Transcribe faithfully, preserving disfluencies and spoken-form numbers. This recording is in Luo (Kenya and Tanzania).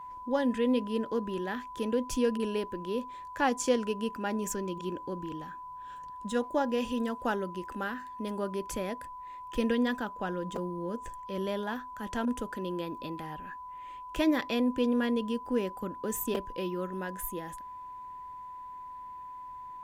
wuondre ni gin obila kendo tiyo gi lepgi kaachiel gi gik ma nyiso ni gin obila. Jokwage hinyo kwalo gik ma nengogi tek kendo nyaka kwalo jowuoth e lela kata mtokni ng'eny e ndara. Kenya en piny ma nigi kuwe kod osiep e yor mag siasa.